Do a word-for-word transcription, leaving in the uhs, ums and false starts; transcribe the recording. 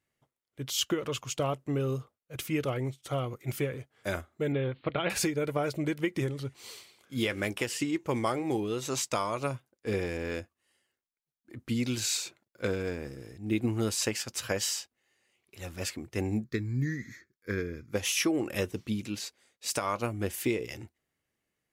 lidt skørt at skulle starte med, at fire drenge tager en ferie. Ja. Men øh, for dig at se, der er det faktisk en lidt vigtig hændelse. Ja, man kan sige på mange måder, så starter øh, Beatles øh, nitten seksogtres, eller hvad skal man, den, den nye øh, version af The Beatles starter med ferien.